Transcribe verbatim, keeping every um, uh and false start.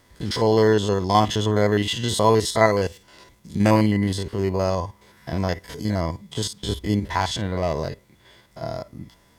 controllers or launchers or whatever, you should just always start with knowing your music really well and like, you know, just, just being passionate about like uh,